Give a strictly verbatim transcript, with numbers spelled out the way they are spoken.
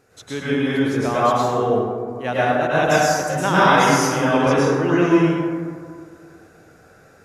It's good news, the gospel. Yeah, that, that, that's, that's nice, you know, but is it really